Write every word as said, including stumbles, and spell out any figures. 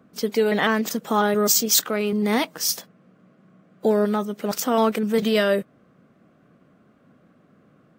to do an anti-piracy screen next, or another Plotagon video.